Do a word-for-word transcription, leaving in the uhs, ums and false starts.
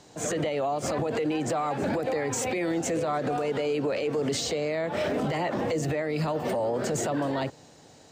Today also what their needs are, what their experiences are, the way they were able to share, that is very helpful to someone like